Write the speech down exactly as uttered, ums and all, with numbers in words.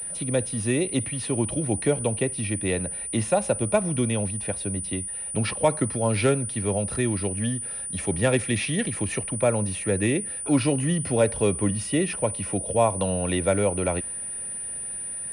stigmatisés et puis ils se retrouvent au cœur d'enquêtes I G P N. Et ça, ça ne peut pas vous donner envie de faire ce métier. Donc je crois que pour un jeune qui veut rentrer aujourd'hui, il faut bien réfléchir, il ne faut surtout pas l'en dissuader. Aujourd'hui, pour être policier, je crois qu'il faut croire dans les valeurs de la République.